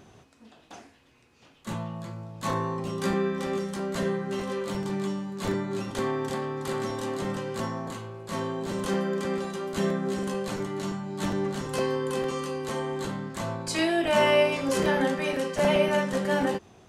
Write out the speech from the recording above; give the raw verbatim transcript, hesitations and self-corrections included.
Today was gonna be the day that they're gonna